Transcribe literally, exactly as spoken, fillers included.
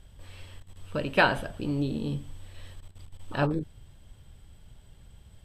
fuori casa, quindi... ha avuto-